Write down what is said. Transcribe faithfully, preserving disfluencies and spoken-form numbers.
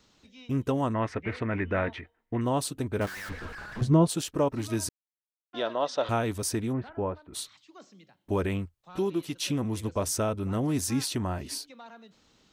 Então a nossa personalidade, o nosso temperamento, os nossos próprios desejos e a nossa raiva seriam expostos. Porém, tudo o que tínhamos no passado não existe mais.